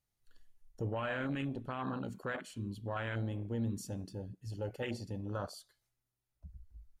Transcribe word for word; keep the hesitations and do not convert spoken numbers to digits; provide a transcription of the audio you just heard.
The Wyoming Department of Corrections Wyoming Women's Center is located in Lusk.